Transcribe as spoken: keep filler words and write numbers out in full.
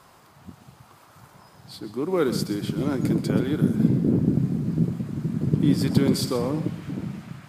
It's a good way to station, I can tell you that. Easy to install.